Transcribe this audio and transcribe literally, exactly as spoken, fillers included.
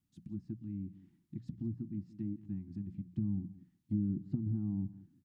explicitly explicitly state things, and if you don't, you're somehow